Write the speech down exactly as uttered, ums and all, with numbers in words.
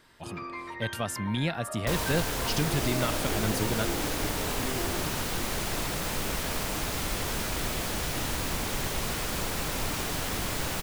Etwas mehr als die Hälfte stimmte demnach für einen sogenannten